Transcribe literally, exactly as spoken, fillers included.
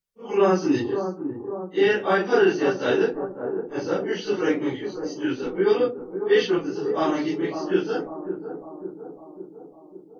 kullansın diyeceğiz. Eğer alfa adresi yazsaydı, mesela üç sıfıra gitmek istiyorsa bu yolu, beş nokta sıfır A'na gitmek istiyorsa,